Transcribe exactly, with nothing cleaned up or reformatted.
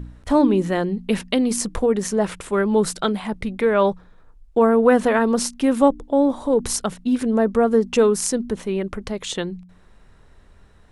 Tell me then if any support is left for a most unhappy girl, or whether I must give up all hopes of even my brother Joe's sympathy and protection."